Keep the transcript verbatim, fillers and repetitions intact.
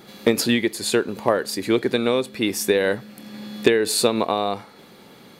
until you get to certain parts. If you look at the nose piece there, there's some uh,